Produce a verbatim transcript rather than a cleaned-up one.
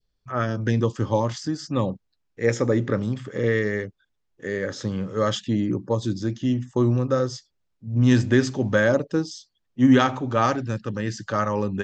A Band of Horses, não. Essa daí, pra mim, é, é assim, eu acho que eu posso dizer que foi uma das minhas descobertas. E o Jaco Gardner também, esse cara